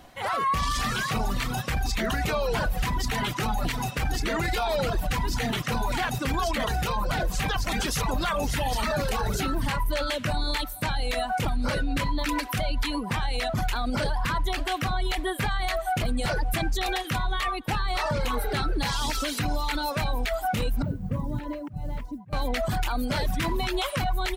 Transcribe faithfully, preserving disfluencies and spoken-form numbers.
Here we go. Here we go. Got the loader. Step with your stilettos on. You have to burn like fire. Come with me, let me take you higher. I'm the object of all your desire, and your attention is all I require. Don't stop now, cause you on a roll. Make me go anywhere that you go. I'm that dream in your head when you